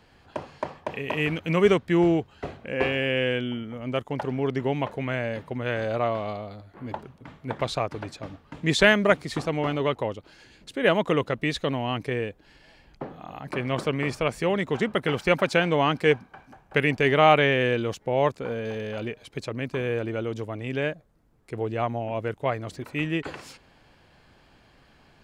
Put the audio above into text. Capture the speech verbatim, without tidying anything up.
E non vedo più eh, andare contro il muro di gomma come, come era nel, nel passato, diciamo. Mi sembra che si sta muovendo qualcosa. Speriamo che lo capiscano anche, anche le nostre amministrazioni, così, perché lo stiamo facendo anche per integrare lo sport, eh, specialmente a livello giovanile, che vogliamo avere qua i nostri figli.